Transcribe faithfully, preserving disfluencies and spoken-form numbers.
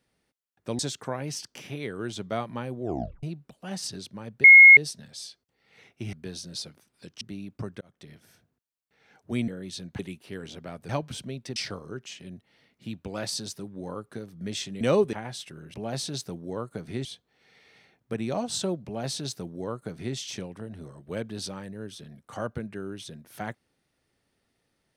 The Lord Jesus Christ cares about my work. He blesses my business. He has business of the be productive. We know and He cares about that. Helps me to church, and He blesses the work of missionaries. Know the pastors blesses the work of His, but He also blesses the work of His children who are web designers and carpenters and fact.